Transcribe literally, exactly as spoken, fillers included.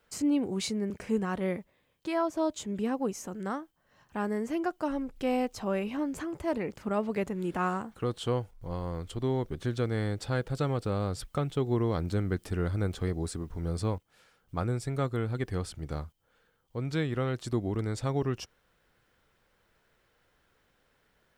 예수님 오시는 그 날을 깨어서 준비하고 있었나? 라는 생각과 함께 저의 현 상태를 돌아보게 됩니다. 그렇죠. 어, 저도 며칠 전에 차에 타자마자 습관적으로 안전벨트를 하는 저의 모습을 보면서 많은 생각을 하게 되었습니다. 언제 일어날지도 모르는 사고를 주...